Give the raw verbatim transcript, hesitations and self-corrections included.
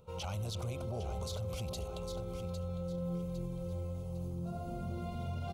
China's Great Wall was completed.